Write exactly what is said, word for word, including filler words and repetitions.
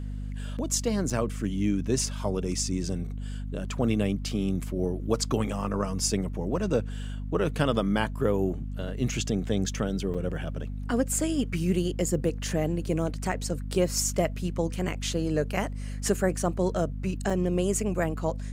What stands out for you this holiday season, uh, twenty nineteen, for what's going on around Singapore? What are the what are kind of the macro uh, interesting things, trends, or whatever happening? I would say beauty is a big trend. You know, the types of gifts that people can actually look at. So, for example, a be- an amazing brand called